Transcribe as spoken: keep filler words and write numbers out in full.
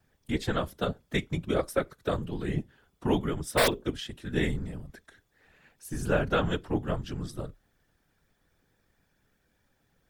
Geçen hafta teknik bir aksaklıktan dolayı programı sağlıklı bir şekilde yayınlayamadık. Sizlerden ve programcımızdan